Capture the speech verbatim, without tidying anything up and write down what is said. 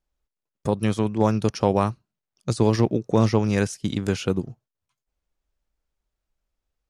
"Podniósł dłoń do czoła, złożył ukłon żołnierski i wyszedł."